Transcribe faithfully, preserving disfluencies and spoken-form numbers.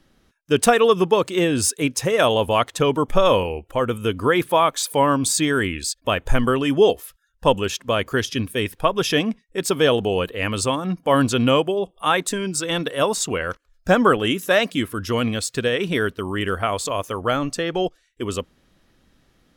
The title of the book is A Tale of October Poe, part of the Grey Fox Farm series by Pemberley Wolf. Published by Christian Faith Publishing, it's available at Amazon, Barnes and Noble, iTunes, and elsewhere. Pemberley, thank you for joining us today here at the Reader House Author Roundtable. It was a